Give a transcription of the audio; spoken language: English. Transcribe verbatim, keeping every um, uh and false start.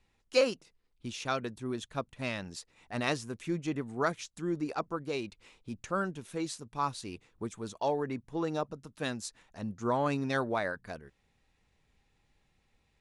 "Gate!" he shouted through his cupped hands, and as the fugitive rushed through the upper gate, he turned to face the posse, which was already pulling up at the fence and drawing their wire cutters.